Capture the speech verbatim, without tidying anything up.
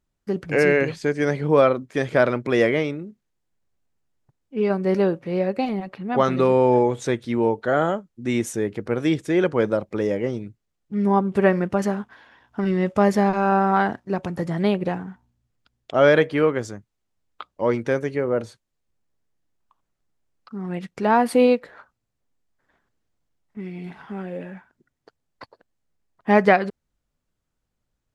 del Eh, principio. se tienes que jugar, tienes que darle en play again. ¿Y dónde le doy play again? Aquí me aparece. Cuando se equivoca, dice que perdiste y le puedes dar play again. No, a mí- pero a mí me pasa, a mí me pasa la pantalla negra. A ver, equivóquese. O intente equivocarse. A ver, Classic. eh, a ver. Ah, ya,